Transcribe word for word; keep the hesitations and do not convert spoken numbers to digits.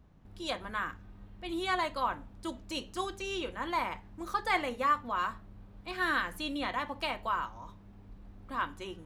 เกลียดมันอะเป็นเฮียอะไรก่อนจุกจิกจู้จี้อยู่นั่นแหละมึงเข้าใจอะไรยากวะไอ้ห่าซีเนียร์ได้เพราะแก่กว่าเหรอถามจริง